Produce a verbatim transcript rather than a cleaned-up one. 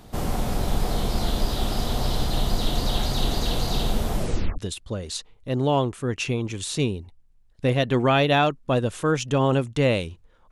this place and longed for a change of scene. They had to ride out by the first dawn of day,